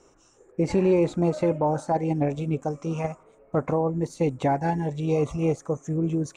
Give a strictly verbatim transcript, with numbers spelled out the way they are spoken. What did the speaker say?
इसीलिए इसमें से बहुत सारी एनर्जी निकलती है। पेट्रोल में से ज़्यादा एनर्जी है, इसलिए इसको फ्यूल यूज़